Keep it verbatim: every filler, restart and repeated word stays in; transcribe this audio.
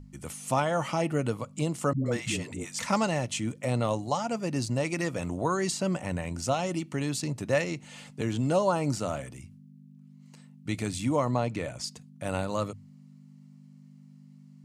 The fire hydrant of information is coming at you, and a lot of it is negative and worrisome and anxiety-producing. Today, there's no anxiety because you are my guest, and I love it.